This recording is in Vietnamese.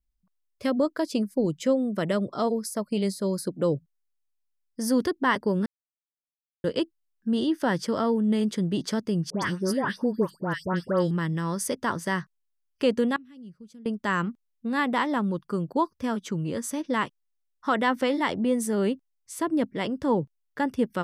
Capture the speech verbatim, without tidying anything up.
theo bước các chính phủ Trung và Đông Âu sau khi Liên Xô sụp đổ. Dù thất bại của Nga, lợi ích, Mỹ và châu Âu nên chuẩn bị cho tình trạng rối loạn khu vực và toàn cầu mà nó sẽ tạo ra. Kể từ năm hai nghìn không trăm lẻ tám, Nga đã là một cường quốc theo chủ nghĩa xét lại. Họ đã vẽ lại biên giới, sáp nhập lãnh thổ, can thiệp vào